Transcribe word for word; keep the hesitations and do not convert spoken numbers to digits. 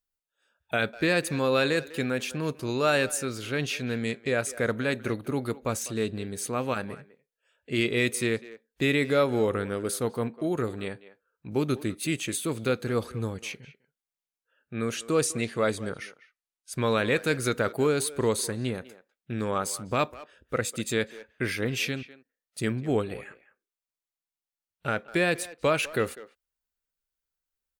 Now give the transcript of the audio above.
Опять малолетки начнут лаяться с женщинами и оскорблять друг друга последними словами. И эти переговоры на высоком уровне будут идти часов до трех ночи. Ну что с них возьмешь? С малолеток за такое спроса нет. Ну а с баб, простите, женщин, тем более. Опять Пашка в